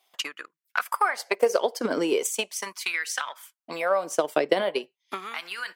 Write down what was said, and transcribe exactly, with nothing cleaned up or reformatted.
you do. Of course, because ultimately it seeps into yourself and your own self-identity. Mm-hmm. And you